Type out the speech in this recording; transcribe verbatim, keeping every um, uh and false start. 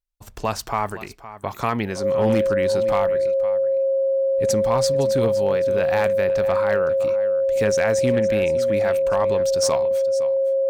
plus poverty, while communism only produces poverty. It's impossible to avoid the advent of a hierarchy, because as human beings we have problems to solve.